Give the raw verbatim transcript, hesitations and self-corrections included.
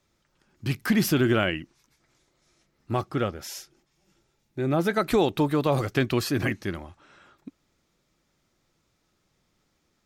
びっくりするぐらい真っ暗です。でなぜか今日東京タワーが点灯してないっていうのは